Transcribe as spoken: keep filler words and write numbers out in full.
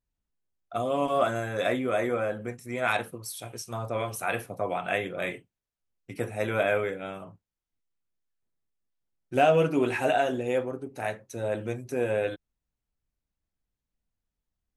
اه انا ايوه ايوه البنت دي انا عارفها بس مش عارف اسمها طبعا، بس عارفها طبعا، ايوه ايوه. دي كانت حلوه قوي اه. لا برضو الحلقه اللي هي برضو بتاعت البنت.